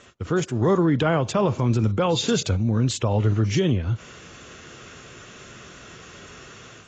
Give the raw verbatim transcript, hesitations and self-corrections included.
The first rotary dial telephones in the Bell system were installed in Virginia.